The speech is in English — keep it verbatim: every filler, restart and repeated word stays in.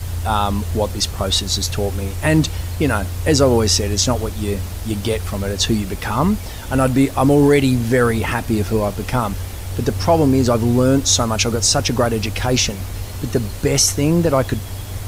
um, what this process has taught me. And, you know, as I've always said, it's not what you, you get from it, it's who you become. And I'd be, I'm already very happy of who I've become. But the problem is I've learned so much, I've got such a great education. But the best thing that I could